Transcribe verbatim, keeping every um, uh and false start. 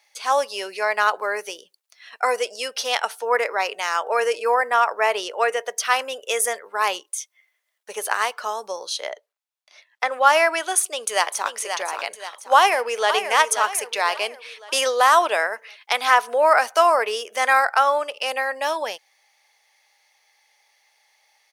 tell you you're not worthy, or that you can't afford it right now, or that you're not ready, or that the timing isn't right, because I call bullshit. And why are we listening to that toxic dragon? Why are we letting that toxic dragon be louder and have more authority than our own inner knowing?